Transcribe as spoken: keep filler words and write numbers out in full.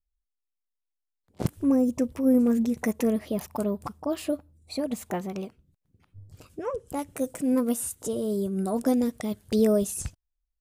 Мои тупые мозги, которых я скоро укокошу, все рассказали. Ну, так как новостей много накопилось,